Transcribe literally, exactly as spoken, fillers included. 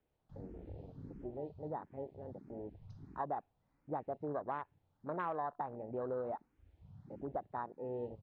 เออเออกูไม่ไม่อยากให้นั่นแต่กูเอาแบบอยากจะฟีลแบบว่ามะนาวรอแต่งอย่างเดียวเลยอ่ะเดี๋ยวกูจัดการเอง